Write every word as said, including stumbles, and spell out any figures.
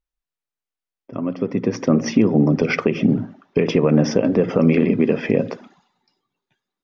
Damit wird die Distanzierung unterstrichen, welche Vanessa in der Familie widerfährt.